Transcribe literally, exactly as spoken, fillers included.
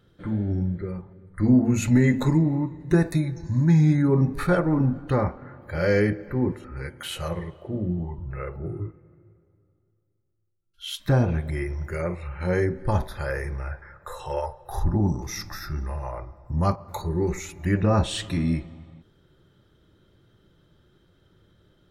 Tondra douze mikrodety million peronta käyttöt hexarkuunnevu. Stärgingar hei patheime kakrunusksynan makros didaski.